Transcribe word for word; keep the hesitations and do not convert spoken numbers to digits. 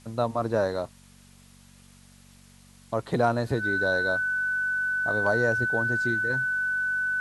बंदा मर जाएगा और खिलाने से जी जाएगा। अबे भाई ऐसी कौन सी चीज़ है।